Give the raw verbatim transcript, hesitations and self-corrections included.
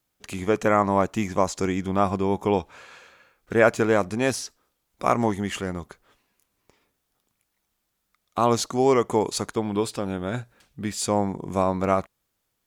všetkých veteránov, aj tých z vás, ktorí idú náhodou okolo. Priatelia, dnes pár mojich myšlienok. Ale skôr, ako sa k tomu dostaneme, by som vám rád